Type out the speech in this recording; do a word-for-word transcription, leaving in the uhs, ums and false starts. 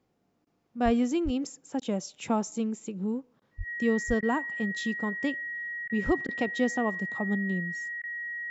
by using names such as Choor Singh Sidhu, Teo Ser Luck and Chee Kong Tet we hope to capture some of the common names